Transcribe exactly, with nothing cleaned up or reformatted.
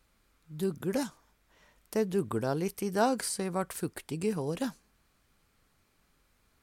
Dugla. Det dugla litt i dag, så jeg vart fuktig i håret.